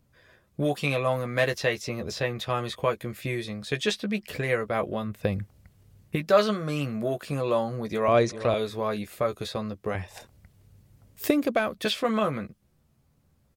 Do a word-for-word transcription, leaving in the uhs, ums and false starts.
walking along and meditating at the same time is quite confusing. So just to be clear about one thing, it doesn't mean walking along with your eyes closed while you focus on the breath. Think about, just for a moment,